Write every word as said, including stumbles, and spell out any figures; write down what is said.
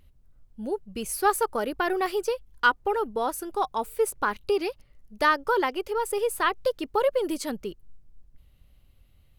ମୁଁ ବିଶ୍ୱାସ କରିପାରୁ ନାହିଁ ଯେ ଆପଣ ବସ୍‌ଙ୍କ ଅଫିସ୍ ପାର୍ଟିରେ ଦାଗ ଲାଗିଥିବା ସେହି ସାର୍ଟଟି କିପରି ପିନ୍ଧିଛନ୍ତି।